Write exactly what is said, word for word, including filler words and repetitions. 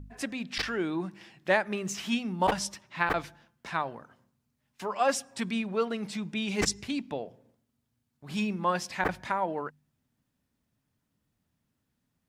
to be true, that means he must have power. For us to be willing to be his people, he must have power.